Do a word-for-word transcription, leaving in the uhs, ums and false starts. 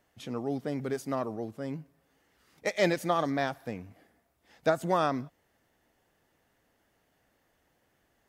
It's a rule thing, but it's not a rule thing. And it's not a math thing. That's why I'm